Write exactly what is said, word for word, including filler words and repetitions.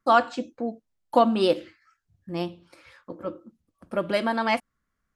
só, tipo, comer, né? O, pro, o problema não é